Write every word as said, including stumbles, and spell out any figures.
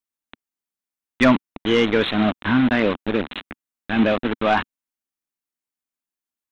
よん、自営業者の短大恐れ。短大恐れとは、